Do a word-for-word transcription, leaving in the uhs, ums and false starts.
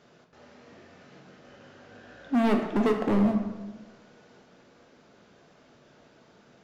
Нет, законно.